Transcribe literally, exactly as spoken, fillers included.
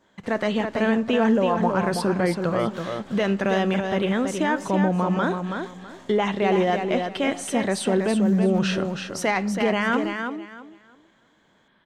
Estrategias preventivas lo vamos a resolver todo. Dentro de mi experiencia como mamá, la realidad es que se resuelve mucho. O sea, gran